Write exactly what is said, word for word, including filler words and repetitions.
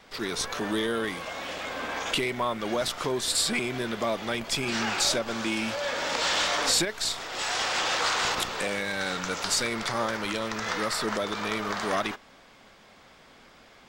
Career. He came on the West Coast scene in about nineteen seventy-six, and at the same time a young wrestler by the name of Roddy